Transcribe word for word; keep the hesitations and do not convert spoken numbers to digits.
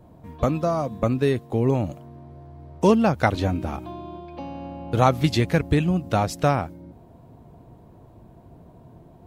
ਬੰਦਾ ਬੰਦੇ ਕੋਲੋਂ ਓਹਲਾ ਕਰ ਜਾਂਦਾ। ਰੱਬ ਵੀ ਜੇਕਰ ਪਹਿਲੋਂ ਦੱਸਦਾ